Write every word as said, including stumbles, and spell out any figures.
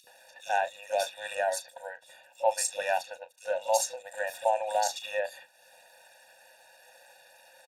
uh, you guys really are as a group. Obviously, after the, the loss in the grand final last year,